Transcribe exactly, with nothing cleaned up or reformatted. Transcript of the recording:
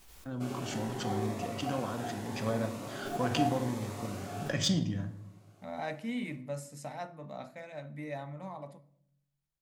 انا ممكن صعوبة صعوبتي اكيد هو عارف ان انت واقع، واكيد برضه بياكلها اكيد يعني. اكيد، بس ساعات ببقى خارق بيعملوها على طول.